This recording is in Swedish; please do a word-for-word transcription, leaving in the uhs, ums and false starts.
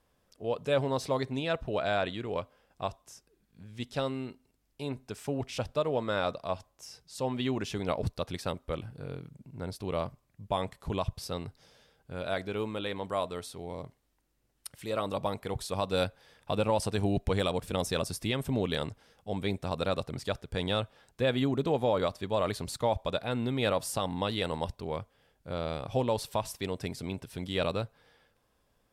Och det hon har slagit ner på är ju då att vi kan inte fortsätta då med att, som vi gjorde tjugohundraåtta till exempel, när den stora bankkollapsen ägde rum med Lehman Brothers och flera andra banker också hade, hade rasat ihop och hela vårt finansiella system förmodligen, om vi inte hade räddat det med skattepengar. Det vi gjorde då var ju att vi bara liksom skapade ännu mer av samma genom att då uh, hålla oss fast vid någonting som inte fungerade.